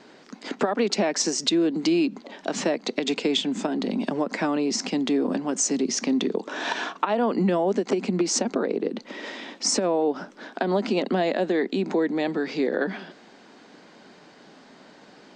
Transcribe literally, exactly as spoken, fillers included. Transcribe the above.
Property taxes do indeed affect education funding and what counties can do and what cities can do. I don't know that they can be separated. So I'm looking at my other e-board member here.